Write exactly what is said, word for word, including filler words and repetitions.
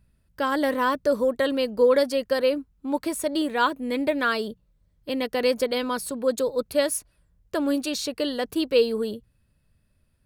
काल्ह राति होटल में गोड़ जे करे मूंखे सॼी राति निंड न आई। इन करे जॾहिं मां सुबुह जो उथियसि, त मुंहिंजी शिकिल लथी पेई हुई।